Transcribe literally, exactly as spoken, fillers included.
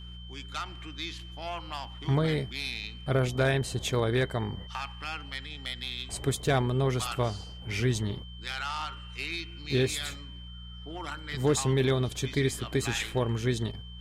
Мы рождаемся человеком спустя множество жизней. Есть восемь миллионов четыреста тысяч форм жизни.